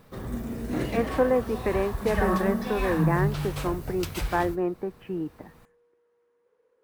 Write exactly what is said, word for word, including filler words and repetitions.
Esto les diferencia del resto de Irán, que son principalmente chiitas.